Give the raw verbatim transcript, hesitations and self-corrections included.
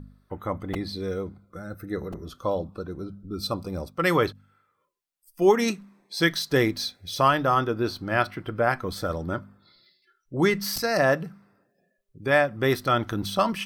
companies. Uh, I forget what it was called, but it was, it was something else. But anyways, forty-six states signed on to this master tobacco settlement, which said that based on consumption,